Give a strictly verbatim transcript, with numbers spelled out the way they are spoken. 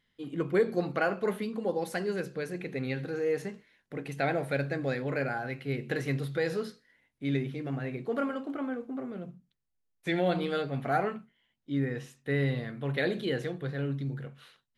Y lo pude comprar por fin como dos años después de que tenía el tres D S, porque estaba en oferta en Bodega Aurrerá de que trescientos pesos. Y le dije a mi mamá de que cómpramelo, cómpramelo, cómpramelo. Simón, y me lo compraron. Y de este, porque era liquidación, pues era el último, creo.